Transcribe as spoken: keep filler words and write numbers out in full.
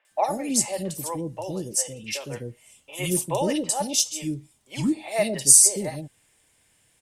Armies had to throw bullets at each other, and if a bullet touched you, you had to sit out.